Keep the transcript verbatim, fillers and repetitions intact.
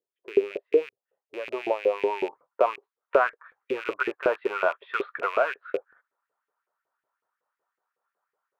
Затем, я думаю, там так изобретательно все скрывается.